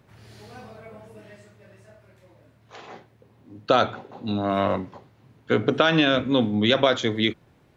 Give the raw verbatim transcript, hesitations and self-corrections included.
Так, питання, ну, я бачив їх